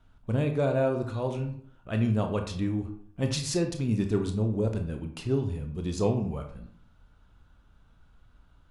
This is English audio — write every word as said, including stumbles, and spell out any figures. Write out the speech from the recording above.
When I got out of the cauldron, I knew not what to do, and she said to me that there was no weapon that would kill him but his own weapon.